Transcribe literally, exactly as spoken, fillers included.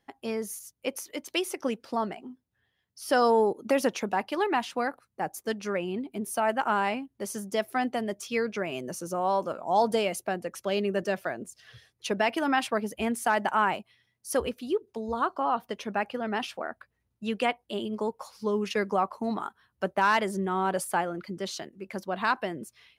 is it's it's basically plumbing. So there's a trabecular meshwork, that's the drain inside the eye. This is different than the tear drain. This is all the all day I spent explaining the difference. Trabecular meshwork is inside the eye. So if you block off the trabecular meshwork, you get angle closure glaucoma, but that is not a silent condition, because what happens